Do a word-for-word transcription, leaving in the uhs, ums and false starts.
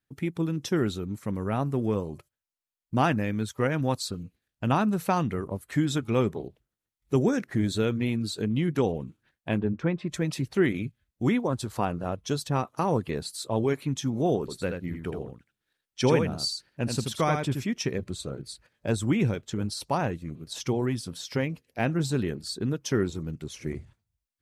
people in tourism from around the world. My name is Graham Watson, and I'm the founder of Kuza Global. The word Kuza means a new dawn, and in twenty twenty-three, we want to find out just how our guests are working towards that new dawn. Join us and subscribe to future episodes as we hope to inspire you with stories of strength and resilience in the tourism industry.